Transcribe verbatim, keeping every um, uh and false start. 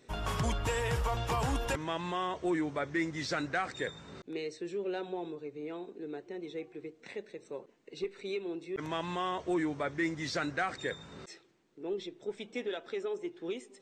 Maman Oyo Babengi Jeanne d'Arc. Mais ce jour-là, moi, en me réveillant, le matin, déjà, il pleuvait très, très fort. J'ai prié mon Dieu. Maman Oyo Babengi Jeanne d'Arc. Donc, j'ai profité de la présence des touristes.